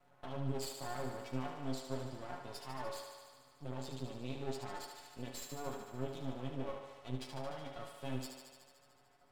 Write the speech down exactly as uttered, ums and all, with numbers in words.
of this fire, which not only spread throughout this house, but also to the neighbor's house next door, breaking a window and tarring a fence